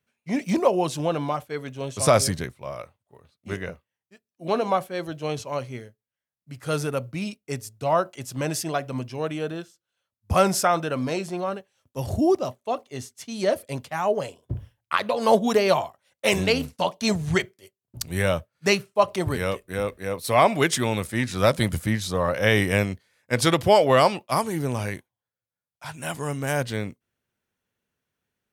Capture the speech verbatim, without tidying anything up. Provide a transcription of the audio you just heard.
You you know what's one of my favorite joints besides on here? C J Fly, of course. Big L. One of my favorite joints on here, because of the beat, it's dark, it's menacing like the majority of this. Bun sounded amazing on it. But who the fuck is T F and Cal Wayne? I don't know who they are. And mm. they fucking ripped it. Yeah. They fucking ripped yep, it. Yep, yep, yep. So I'm with you on the features. I think the features are A. And and to the point where I'm I'm even like, I never imagined